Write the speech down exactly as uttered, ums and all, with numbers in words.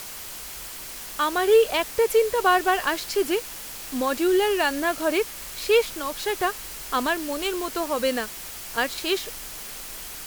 আমার এই একটা চিন্তা বারবার আসছে যে মডিউলার রান্নাঘরের শেষ নকশাটা আমার মনের মতো হবে না আর শেষ